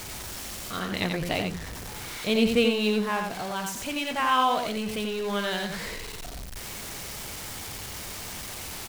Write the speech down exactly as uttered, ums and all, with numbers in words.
on everything. Anything you have a last opinion about? Anything you want to